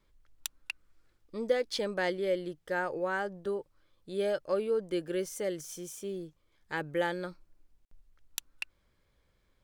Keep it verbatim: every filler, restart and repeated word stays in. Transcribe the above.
Nda cembaliye lika waldo ye oyo degré celsius ablana.